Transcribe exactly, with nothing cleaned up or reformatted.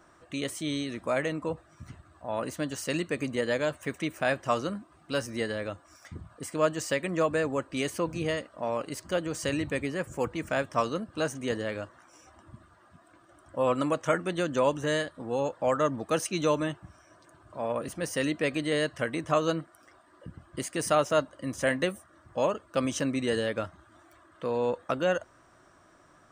T S C required है इनको। और इसमें जो सैलरी पैकेज दिया जाएगा फिफ्टी फाइव थाउजेंड प्लस दिया जाएगा। इसके बाद जो सेकंड जॉब है वो टी एस ओ की है और इसका जो सैलरी पैकेज है फोर्टी फाइव थाउजेंड प्लस दिया जाएगा। और नंबर थर्ड पे जो जॉब्स है वो ऑर्डर बुकर्स की जॉब है और इसमें सैलरी पैकेज है थर्टी थाउजेंड, इसके साथ साथ इंसेंटिव और कमीशन भी दिया जाएगा। तो अगर